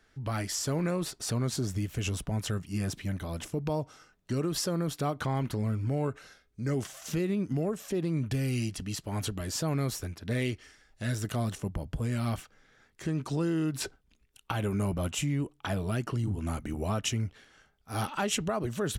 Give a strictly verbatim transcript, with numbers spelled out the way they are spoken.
by Sonos. Sonos is the official sponsor of E S P N College Football. Go to Sonos dot com to learn more. No fitting, more fitting day to be sponsored by Sonos than today, as the college football playoff concludes. I don't know about you. I likely will not be watching. Uh, I should probably first